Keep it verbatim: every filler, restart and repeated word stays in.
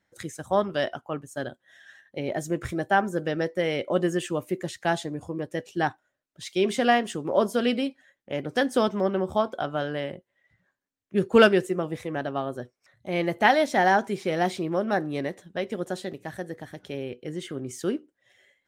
חיסכון והכל בסדר. אז מבחינתם זה באמת עוד איזשהו אפיק השקעה שהם יכולים לתת למשקיעים שלהם, שהוא מאוד סולידי, נותן תשואות מאוד נמוכות, אבל כולם יוצאים מרוויחים מהדבר הזה. נטליה שאלה אותי שאלה שהיא מאוד מעניינת, והייתי רוצה שניקח את זה ככה כאיזשהו ניסוי.